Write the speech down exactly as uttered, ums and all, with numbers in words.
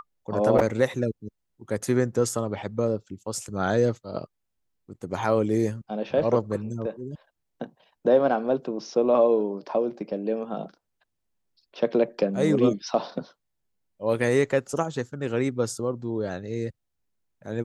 كنا تابع اه. الرحله، وكانت في بنت اصلا انا بحبها في الفصل معايا، فكنت بحاول ايه انا شايفك اقرب منها كنت وكده. دايما عمال تبص لها وتحاول تكلمها، شكلك كان ايوه، مريب صح؟ هو كان- هي كانت صراحه شايفاني غريب، بس برضو يعني ايه، يعني